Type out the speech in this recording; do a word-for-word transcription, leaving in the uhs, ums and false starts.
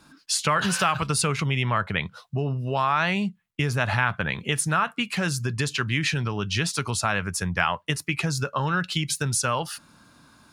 Start and stop with the social media marketing. Well, why is that happening? It's not because the distribution, the logistical side of it's in doubt. It's because the owner keeps themselves